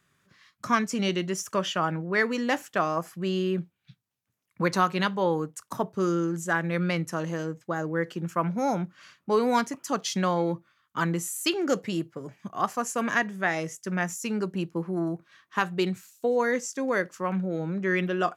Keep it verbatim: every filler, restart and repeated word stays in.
continue the discussion. Where we left off, we were talking about couples and their mental health while working from home. But we want to touch now on the single people, offer some advice to my single people who have been forced to work from home during the lo-